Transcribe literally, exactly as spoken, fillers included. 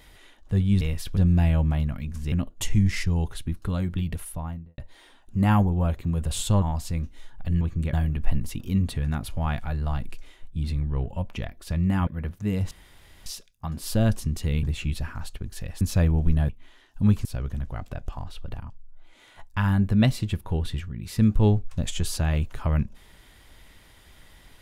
the use this may or may not exist. We're not too sure because we've globally defined it. Now we're working with a solid parsing and we can get known dependency into, and that's why I like using raw objects. So now get rid of this uncertainty, this user has to exist, and say, well, we know, and we can say we're going to grab their password out. And the message, of course, is really simple. Let's just say current